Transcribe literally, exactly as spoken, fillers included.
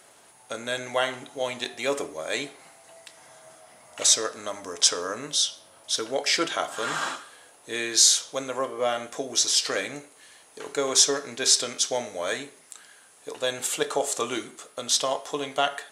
and then wind, wind it the other way a certain number of turns. So what should happen is when the rubber band pulls the string, it will go a certain distance one way, it will then flick off the loop and start pulling back